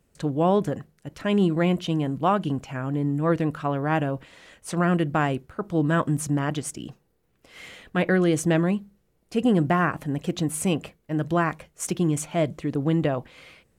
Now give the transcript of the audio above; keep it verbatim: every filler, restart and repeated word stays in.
to Walden, a tiny ranching and logging town in northern Colorado, surrounded by Purple Mountain's majesty. My earliest memory? Taking a bath in the kitchen sink and the black sticking his head through the window.